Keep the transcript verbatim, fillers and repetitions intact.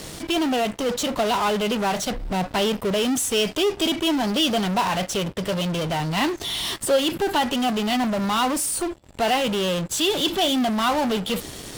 திருப்பியும் நம்ம எடுத்து வச்சிருக்கோம்ல ஆல்ரெடி வரைச்ச பயிர் கூடையும் சேர்த்து திருப்பியும் வந்து இதை நம்ம அரைச்சி எடுத்துக்க வேண்டியதாங்க. ஸோ இப்போ பார்த்தீங்க அப்படின்னா நம்ம மாவு சூப்பராக ரெடி ஆயிடுச்சு. இப்போ இந்த மாவு உங்களுக்கு